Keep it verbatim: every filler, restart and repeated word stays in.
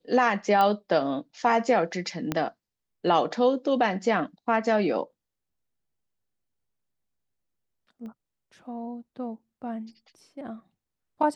辣椒等发酵制成的，老抽、豆瓣酱、花椒油。老抽、豆瓣酱、花